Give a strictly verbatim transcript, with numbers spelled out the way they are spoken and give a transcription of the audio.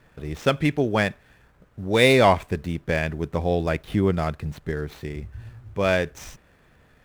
Some people went way off the deep end with the whole like QAnon conspiracy, but